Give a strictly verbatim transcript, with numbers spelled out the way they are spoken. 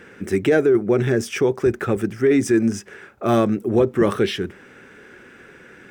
Together, one has chocolate-covered raisins. Um, what bracha should?